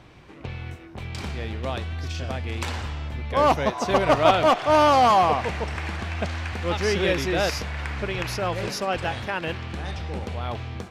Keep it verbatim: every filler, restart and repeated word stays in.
Yeah, you're right, because Shimagi would go oh. for it two in a row. Rodriguez is dead. Putting himself inside that cannon. Wow.